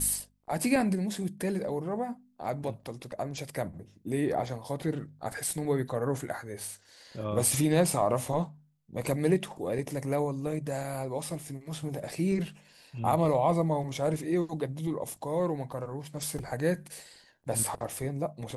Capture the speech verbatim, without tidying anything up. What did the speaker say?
هتيجي عند الموسم الثالث او الرابع هتبطل تك- مش هتكمل ليه، عشان خاطر هتحس ان هم بيكرروا في الاحداث. اه. بس في ناس اعرفها ما كملته وقالت لك لا والله ده وصل في الموسم الاخير مم. عملوا عظمه ومش عارف ايه وجددوا الافكار وما كرروش نفس الحاجات. بس حرفيا لا،